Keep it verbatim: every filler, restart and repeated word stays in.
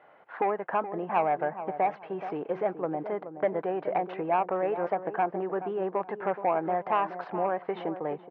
For the company, however, if S P C is implemented, then the data entry operators of the company would be able to perform their tasks more efficiently.